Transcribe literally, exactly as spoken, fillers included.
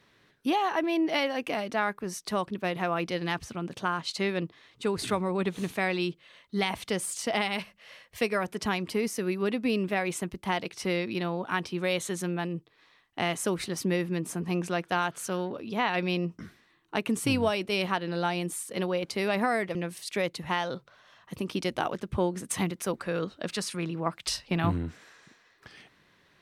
Yeah, I mean, uh, like uh, Derek was talking about how I did an episode on The Clash too, and Joe Strummer would have been a fairly leftist uh, figure at the time too, so he would have been very sympathetic to, you know, anti-racism and uh, socialist movements and things like that. So yeah, I mean, I can see why they had an alliance in a way too. I heard him of Straight to Hell. I think he did that with the Pogues. It sounded so cool. It just really worked, you know. Mm-hmm.